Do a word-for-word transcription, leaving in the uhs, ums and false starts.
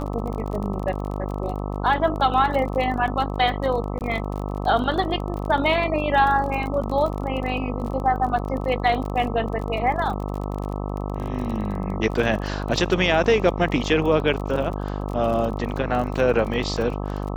किसी से नहीं कर सकते हैं। आज हम कमा लेते हैं, हमारे पास पैसे होते हैं, अ, मतलब लेकिन समय नहीं रहा है, वो दोस्त नहीं रहे हैं जिनके साथ हम अच्छे से टाइम स्पेंड कर सके, है ना? हम्म, ये तो है। अच्छा, तुम्हें याद है एक अपना टीचर हुआ करता था, अ, जिनका नाम था रमेश सर।